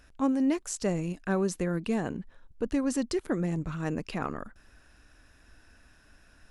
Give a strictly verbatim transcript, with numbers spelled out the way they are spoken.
On the next day, I was there again, but there was a different man behind the counter.